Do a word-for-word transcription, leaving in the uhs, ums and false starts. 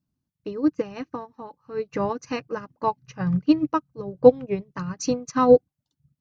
表姐放學去左赤鱲角長天北路公園打韆鞦